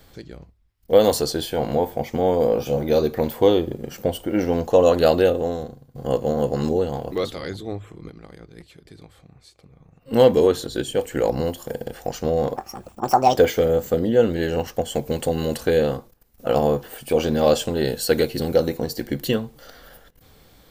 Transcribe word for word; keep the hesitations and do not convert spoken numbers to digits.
Fait gaffe. Ouais, non, ça c'est sûr. Moi, franchement, euh, j'ai regardé plein de fois et je pense que je vais encore le regarder avant, avant, avant de mourir, hein, on va pas Bah, se t'as mentir. raison, faut même la regarder avec euh, tes enfants, si t'en as. Ouais, bah ouais, ça c'est sûr, tu leur montres et franchement, euh, C'est un peu une sorte d'héritage. tâche fa- familiale, mais les gens, je pense, sont contents de montrer euh, à leur euh, future génération les sagas qu'ils ont gardées quand ils étaient plus petits, hein.